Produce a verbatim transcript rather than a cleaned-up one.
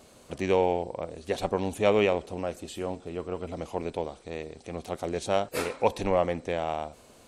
El partido ya se ha pronunciado y ha adoptado una decisión que yo creo que es la mejor de todas, que, que nuestra alcaldesa eh, opte nuevamente a,